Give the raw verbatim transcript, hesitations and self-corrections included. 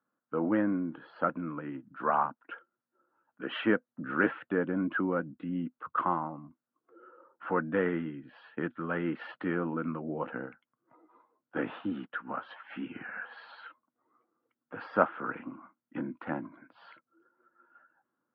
The wind suddenly dropped. The ship drifted into a deep calm. For days it lay still in the water. The heat was fierce, the suffering intense.